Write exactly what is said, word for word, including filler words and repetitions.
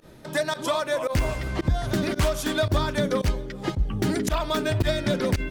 Then I draw it up. Because she love it up. Come on the day.